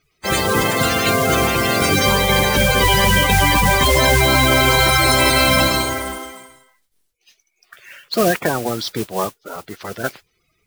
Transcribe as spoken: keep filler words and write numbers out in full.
So that kind of warms people up uh, before that.